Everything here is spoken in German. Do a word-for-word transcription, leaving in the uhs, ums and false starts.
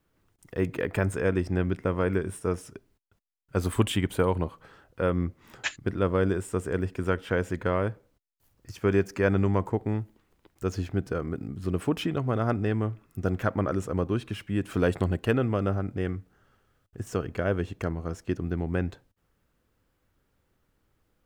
Ey, g ganz ehrlich, ne, mittlerweile ist das also Fuji gibt's ja auch noch. Ähm, mittlerweile ist das ehrlich gesagt scheißegal. Ich würde jetzt gerne nur mal gucken, dass ich mit, der, mit so eine Fuji noch mal in der Hand nehme und dann hat man alles einmal durchgespielt, vielleicht noch eine Canon mal in der Hand nehmen. Ist doch egal, welche Kamera, es geht um den Moment.